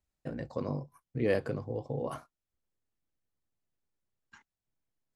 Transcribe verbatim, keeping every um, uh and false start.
よね、この予約の方法は。